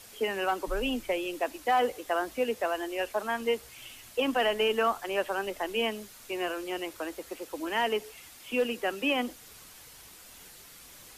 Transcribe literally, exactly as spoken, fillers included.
hicieron el Banco Provincia, ahí en Capital, estaban Scioli, estaban Aníbal Fernández. En paralelo, Aníbal Fernández también tiene reuniones con estos jefes comunales, Scioli también.